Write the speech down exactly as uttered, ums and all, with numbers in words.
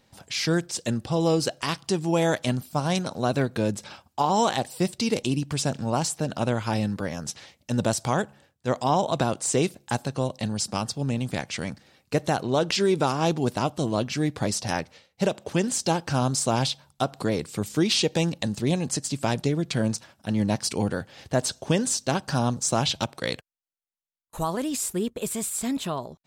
Shirts and polos, activewear, and fine leather goods, all at fifty to eighty percent less than other high-end brands. And the best part? They're all about safe, ethical, and responsible manufacturing. Get that luxury vibe without the luxury price tag. Hit up quince.com slash upgrade for free shipping and three sixty-five day returns on your next order. That's quince.com slash upgrade. Quality sleep is essential.